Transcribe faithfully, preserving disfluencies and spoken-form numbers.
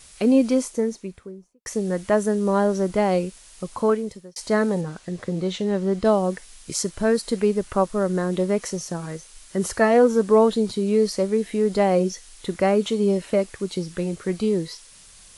Any distance between six and a dozen miles a day, according to the stamina and condition of the dog, is supposed to be the proper amount of exercise, and scales are brought into use every few days to gauge the effect which is being produced.